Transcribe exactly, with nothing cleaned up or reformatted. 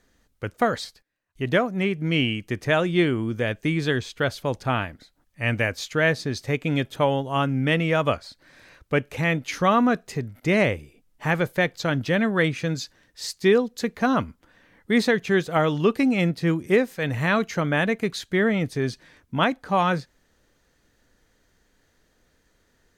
But first, you don't need me to tell you that these are stressful times and that stress is taking a toll on many of us. But can trauma today have effects on generations still to come? Researchers are looking into if and how traumatic experiences might cause